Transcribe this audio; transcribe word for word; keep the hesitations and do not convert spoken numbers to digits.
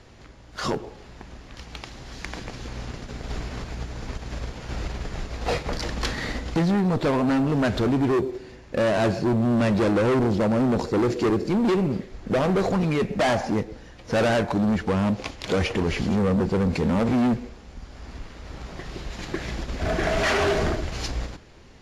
خب بذارید مطابق معمول مطالبی رو از مجله های روزنامه های مختلف گرفتیم، بریم با هم بخونیم، یه بحثی سر هر کدومش با هم داشته باشیم. اینو من بذارم کنار.